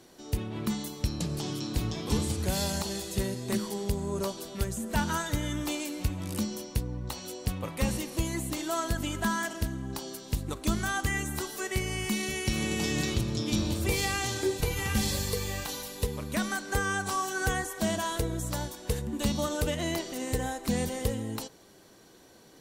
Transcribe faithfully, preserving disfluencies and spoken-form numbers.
Buscarte, te juro, no está en mí, porque es difícil olvidar lo que una vez sufrí. Infiel, porque ha matado la esperanza de volver a querer.